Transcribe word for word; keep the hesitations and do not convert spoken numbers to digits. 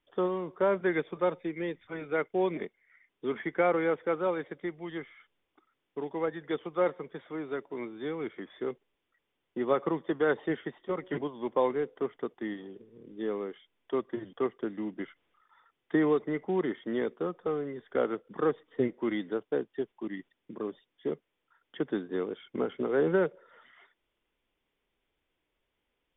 что каждое государство имеет свои законы. Зульфикару я сказал, если ты будешь руководить государством, ты свои законы сделаешь, и все. И вокруг тебя все шестерки будут выполнять то, что ты делаешь, то, ты, то что любишь. Ты вот не куришь? Нет, это не скажет. Бросить всем курить, заставить всех курить. Бросить. Все. Что ты сделаешь? Машина.